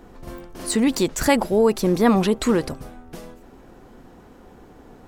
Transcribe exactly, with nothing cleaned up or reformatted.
Celui qui est très gros et qui aime bien manger tout le temps.